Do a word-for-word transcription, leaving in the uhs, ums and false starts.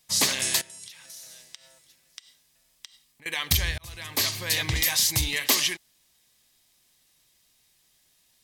Nedám čaj, ale dám kafe, je mi jasný, jakože